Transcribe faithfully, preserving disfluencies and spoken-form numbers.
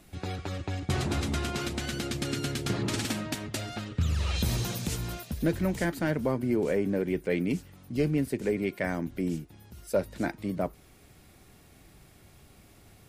នៅក្នុងការផ្សាយរបស់ វី អូ អេ នៅរាត្រីនេះយើងមានសេចក្តីរាយការណ៍អំពីសិស្សថ្នាក់ទីដប់